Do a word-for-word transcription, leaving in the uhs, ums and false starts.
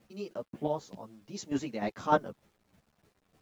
need applause on this music that I can't